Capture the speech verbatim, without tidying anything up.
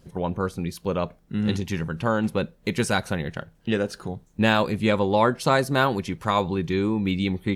for one person to be split up mm-hmm. into two different turns, but it just acts on your turn. Yeah, that's cool. Now, if you have a large size mount, which you probably do, medium creatures